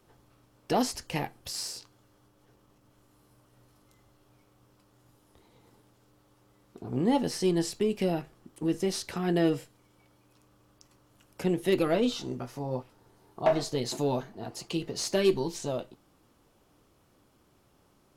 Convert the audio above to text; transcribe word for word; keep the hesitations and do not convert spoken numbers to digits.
Dust caps. I've never seen a speaker with this kind of configuration before. Obviously it's for uh, to keep it stable, so